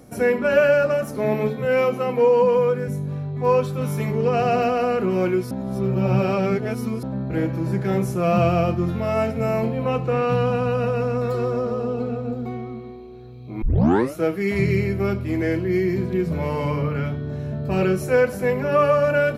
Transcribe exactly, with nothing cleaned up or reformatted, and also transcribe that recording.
Sem belas como os meus amores, rosto singular, olhos sulagueços, pretos e cansados, mas não me matar. Moça viva que neles desmora, para ser senhora